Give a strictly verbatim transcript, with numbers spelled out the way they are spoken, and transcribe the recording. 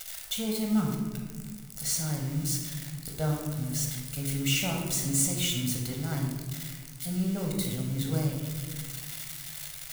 cheered him up. The silence, the darkness, gave him sharp sensations of delight, and he loitered on his way.